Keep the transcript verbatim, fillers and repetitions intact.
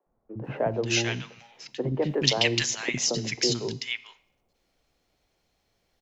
The shadow The shadow moved, moved, but he kept his but he kept his eyes eyes fixed on the fixed on the table. table.